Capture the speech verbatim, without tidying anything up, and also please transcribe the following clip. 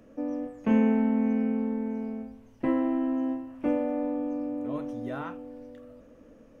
Donc il y a